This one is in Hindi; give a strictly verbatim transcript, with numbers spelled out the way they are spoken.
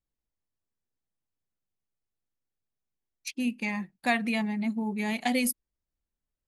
ठीक है, कर दिया मैंने, हो गया। अरे